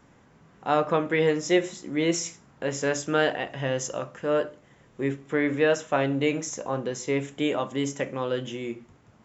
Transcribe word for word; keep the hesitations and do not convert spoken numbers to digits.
our comprehensive risk assessment has occurred with previous findings on the safety of this technology